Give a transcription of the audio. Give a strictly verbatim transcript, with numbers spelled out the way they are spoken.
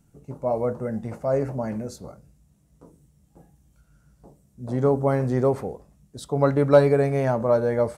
की power twenty five minus one, zero point zero four. इसको multiply करेंगे, यहाँ पर आ जाएगा